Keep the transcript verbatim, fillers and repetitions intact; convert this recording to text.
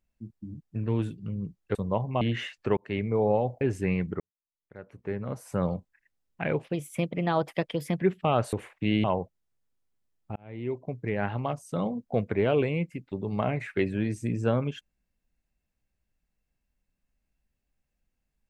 Nos, eu normal troquei meu óculos em dezembro, pra tu ter noção. Aí eu fui sempre na ótica que eu sempre faço. Eu fui, aí eu comprei a armação, comprei a lente e tudo mais, fez os exames.